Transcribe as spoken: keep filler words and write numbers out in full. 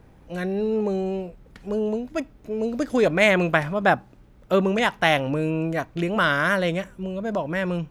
งั้นมึงมึงมึงไปมึงไปคุยกับแม่มึงไปว่าแบบเออมึงไม่อยากแต่งมึงอยากเลี้ยงหมาอะไรเงี้ยมึงก็ไปบอกแม่มึง